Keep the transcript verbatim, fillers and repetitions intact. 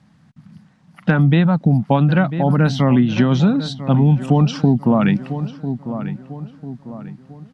També va compondre obres religioses amb un fons folklòric.